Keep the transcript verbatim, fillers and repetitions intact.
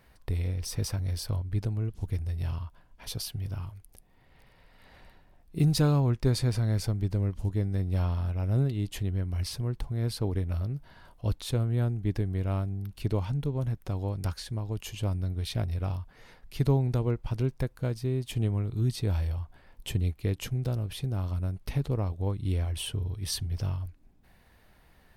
내 세상에서 믿음을 보겠느냐 하셨습니다. 인자가 올 때 세상에서 믿음을 보겠느냐라는 이 주님의 말씀을 통해서 우리는 어쩌면 믿음이란 기도 한두 번 했다고 낙심하고 주저앉는 것이 아니라 기도 응답을 받을 때까지 주님을 의지하여 주님께 중단 없이 나아가는 태도라고 이해할 수 있습니다.